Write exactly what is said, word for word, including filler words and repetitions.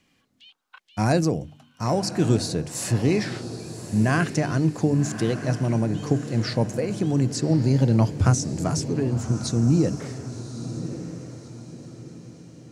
Also, ausgerüstet, frisch, nach der Ankunft direkt erstmal nochmal geguckt im Shop, welche Munition wäre denn noch passend, was würde denn funktionieren?